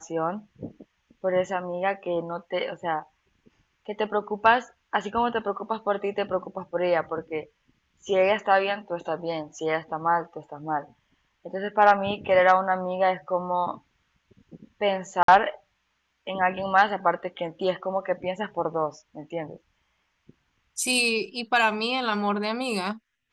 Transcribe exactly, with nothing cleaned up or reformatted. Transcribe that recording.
preocupación por esa amiga que no te, o sea, que te preocupas, así como te preocupas por ti, te preocupas por ella, porque si ella está bien, tú estás bien, si ella está mal, tú estás mal. Entonces para mí querer a una amiga es como pensar en alguien más aparte que en ti, es como que piensas por dos, ¿me entiendes? Sí, y para mí el amor de amiga.